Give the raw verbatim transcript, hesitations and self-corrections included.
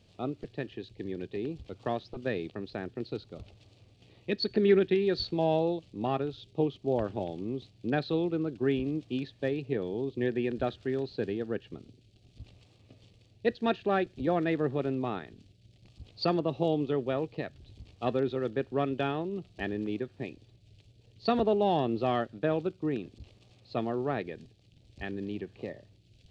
unpretentious community across the bay from San Francisco. It's a community of small, modest post-war homes nestled in the green East Bay Hills near the industrial city of Richmond. It's much like your neighborhood and mine. Some of the homes are well kept, others are a bit run down and in need of paint. Some of the lawns are velvet green, some are ragged and in need of care.